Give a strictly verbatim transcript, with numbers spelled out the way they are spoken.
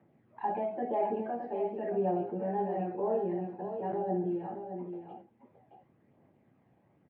Aquesta tècnica es feia servir a la Corona d'Aragó i en especial a Gandia.